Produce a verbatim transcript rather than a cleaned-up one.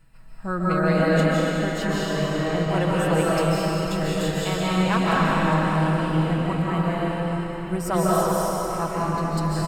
her marriage, her children, and what it was like to be in the church, and the aftermath, and what kind of results happened to her.